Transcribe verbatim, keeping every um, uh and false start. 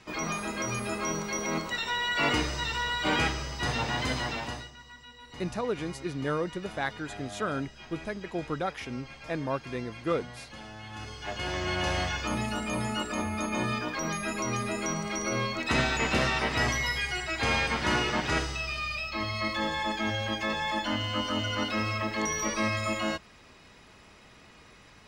Intelligence is narrowed to the factors concerned with technical production and marketing of goods.